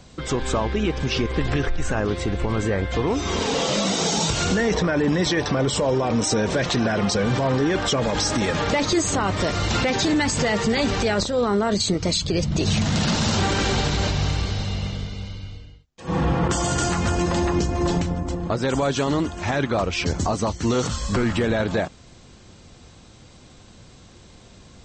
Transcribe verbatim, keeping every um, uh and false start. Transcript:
otuz altı yetmiş yeddi qırx iki sayılı telefona zəng vurun. Nə etməli, necə etməli suallarınızı vəkillərimizə ünvanlayıb cavab istəyin. Vəkil saatı, vəkil məsləhətinə ehtiyacı olanlar üçün təşkil etdik. Azərbaycanın hər qarışı, azadlıq bölgələrdə.